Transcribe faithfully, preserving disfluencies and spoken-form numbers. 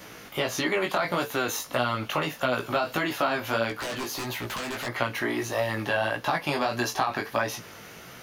Yeah, so you're going to be talking with uh, um, twenty, uh, about thirty-five uh, graduate students from twenty different countries and uh, talking about this topic of I C T.